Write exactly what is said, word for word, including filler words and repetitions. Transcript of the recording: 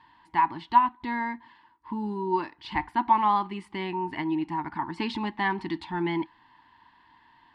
established doctor who checks up on all of these things, and you need to have a conversation with them to determine